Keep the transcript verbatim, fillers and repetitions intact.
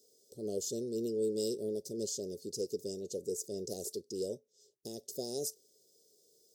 promotion, meaning we may earn a commission if you take advantage of this fantastic deal. Act fast.